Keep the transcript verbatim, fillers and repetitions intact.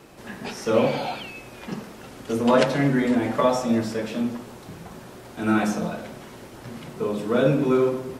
So, as the light turned green and I crossed the intersection, and then I saw it. Those red and blue